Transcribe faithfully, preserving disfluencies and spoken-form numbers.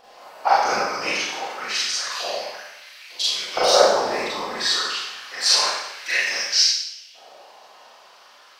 I've done a major corporation psychology. So the website one day doing research, and so I get this.